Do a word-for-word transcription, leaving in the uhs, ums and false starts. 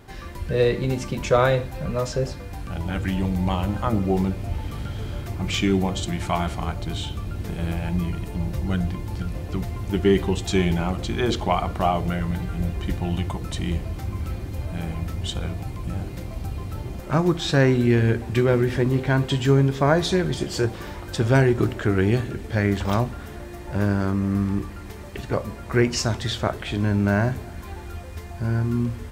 Uh, you need to keep trying, and that's it. And every young man and woman, I'm sure, wants to be firefighters. Uh, and, you, and when the, the, the vehicles turn out, it is quite a proud moment, and people look up to you. Um, so, yeah. I would say uh, do everything you can to join the fire service. It's a, it's a very good career. It pays well. Um, it's got great satisfaction in there. Um,